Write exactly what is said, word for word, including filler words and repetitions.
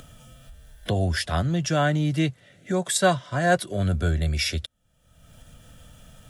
Doğuştan mı caniydi, yoksa hayat onu böyle mi şekil?